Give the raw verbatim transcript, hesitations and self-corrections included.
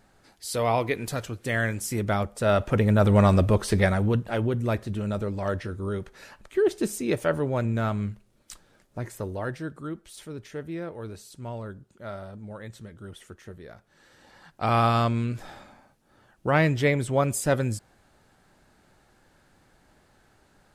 So I'll get in touch with Darren and see about uh, putting another one on the books again. I would I would like to do another larger group. I'm curious to see if everyone um, likes the larger groups for the trivia or the smaller, uh, more intimate groups for trivia. Um, Ryan James one seven